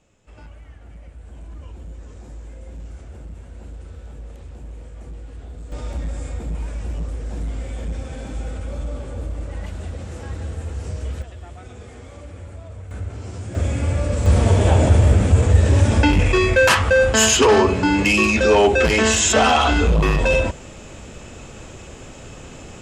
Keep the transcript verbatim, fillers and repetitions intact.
Sonido pesado.